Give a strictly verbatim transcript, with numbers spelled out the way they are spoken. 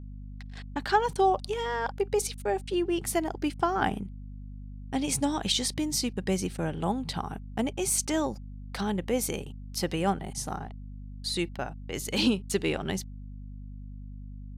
I kind of thought, yeah, I'll be busy for a few weeks and it'll be fine. And it's not, it's just been super busy for a long time. And it is still kind of busy, to be honest, like super busy, to be honest.